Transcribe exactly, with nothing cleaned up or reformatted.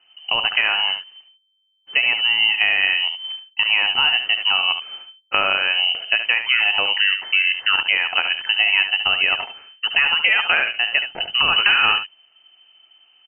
我感觉这样子呃这个发展的时候呃对对都了解或者可能也都有，但是这个好像